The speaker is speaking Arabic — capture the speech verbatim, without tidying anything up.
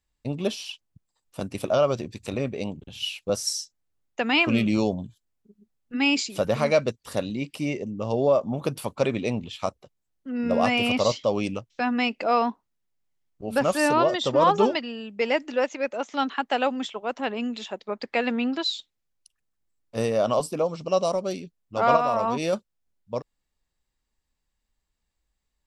انجلش، فانت في الاغلب هتبقي بتتكلمي بانجلش بس طول تمام. اليوم. ماشي. فدي م- حاجه بتخليكي اللي هو ممكن تفكري بالانجلش حتى لو قعدتي فترات ماشي. طويله. فهمك اه. وفي بس نفس هو الوقت مش معظم برضو البلاد دلوقتي بقت اصلا حتى لو مش لغتها الانجليش هتبقى بتتكلم انجليش؟ آه، انا قصدي لو مش بلد عربيه، اه لو بلد اه اه. عربيه